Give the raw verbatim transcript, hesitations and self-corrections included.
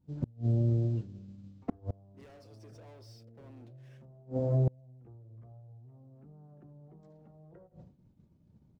Ja, so sieht's aus. Und